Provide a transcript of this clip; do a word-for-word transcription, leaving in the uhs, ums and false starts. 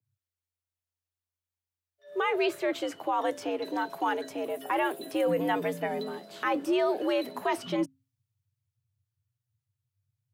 My research is qualitative, not quantitative. I don't deal with numbers very much. I deal with questions.